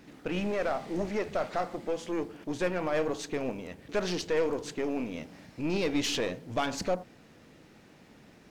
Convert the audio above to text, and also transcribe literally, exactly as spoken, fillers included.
primjera uvjeta kako posluju u zemljama Europske unije. Tržište Europske unije nije više vanjska